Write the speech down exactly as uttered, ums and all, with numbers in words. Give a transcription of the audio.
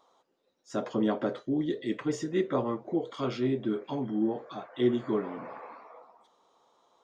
Sa première patrouille est précédée par un court trajet de Hambourg à Heligoland.